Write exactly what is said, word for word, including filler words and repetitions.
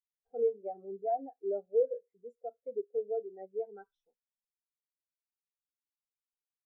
Première Guerre mondiale, leur rôle fut d'escorter les convois de navires marchands.